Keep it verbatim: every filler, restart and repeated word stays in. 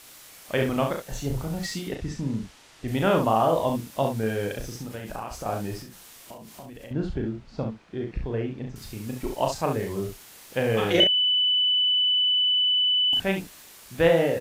Og jeg må nok, altså jeg må godt nok sige, at det sådan, det minder jo meget om, om øh, altså sådan rent artstyle-mæssigt, om, om et andet spil, som øh, Klei Entertainment jo også har lavet. Øh, omkring, hvad,